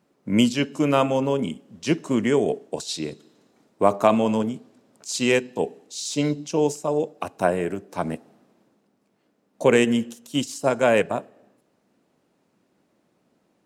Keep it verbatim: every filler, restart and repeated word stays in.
未熟な者に熟慮を教え、若者に知恵と慎重さを与えるため。これに聞き従えば